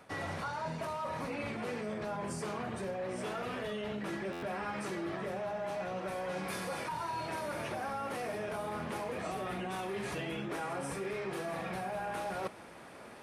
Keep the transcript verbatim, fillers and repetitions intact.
I thought we'd reunite someday, someday, get back together. But I never counted on how we sing, how we sing. Now I see we'll never.